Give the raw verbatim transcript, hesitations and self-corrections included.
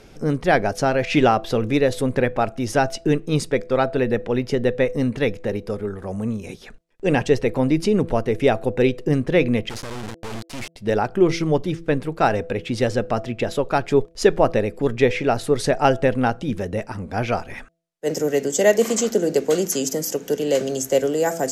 Întreaga țară și la absolvire sunt repartizați în inspectoratele de poliție de pe întreg teritoriul României. În aceste condiții nu poate fi acoperit întreg necesarul de polițiști de la Cluj, motiv pentru care, precizează Patricia Socaciu, se poate recurge și la surse alternative de angajare. Pentru reducerea deficitului de polițiști în structurile Ministerului Afacerilor